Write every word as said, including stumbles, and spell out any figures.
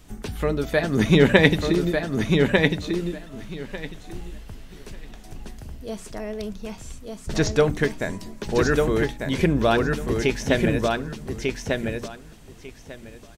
From the family, right? From the family, right? Family, right? Yes, darling. Yes, yes. Darling. Just don't cook then. Order food. You can run. Order food. It takes ten minutes. Run. It takes ten minutes. It takes ten minutes.